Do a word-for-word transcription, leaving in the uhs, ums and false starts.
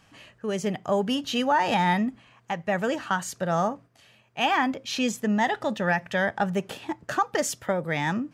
who is an O B G Y N at Beverly Hospital, and she's the medical director of the Compass program